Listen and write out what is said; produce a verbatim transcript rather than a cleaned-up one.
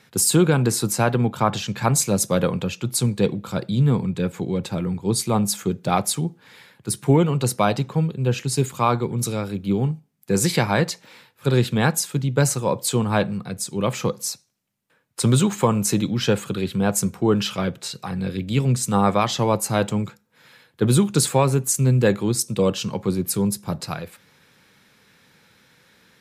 Das Zögern des sozialdemokratischen Kanzlers bei der Unterstützung der Ukraine und der Verurteilung Russlands führt dazu, dass Polen und das Baltikum in der Schlüsselfrage unserer Region, der Sicherheit, Friedrich Merz für die bessere Option halten als Olaf Scholz. Zum Besuch von C D U-Chef Friedrich Merz in Polen schreibt eine regierungsnahe Warschauer Zeitung: Der Besuch des Vorsitzenden der größten deutschen Oppositionspartei